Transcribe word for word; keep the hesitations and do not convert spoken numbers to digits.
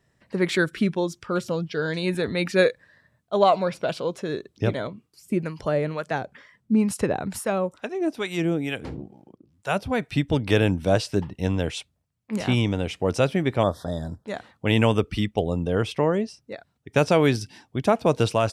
the picture of people's personal journeys. It makes it a lot more special to, yep. you know, see them play and what that means to them. So I think that's what you do. You know, that's why people get invested in their yeah. team and their sports. That's when you become a fan. Yeah. When you know the people and their stories. Yeah. Like that's always, we talked about this last